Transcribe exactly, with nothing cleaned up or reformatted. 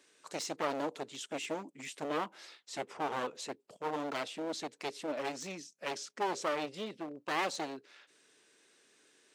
c'est pas une autre discussion, justement, c'est pour euh, cette prolongation, cette question existe. Est-ce que ça existe ou pas? C'est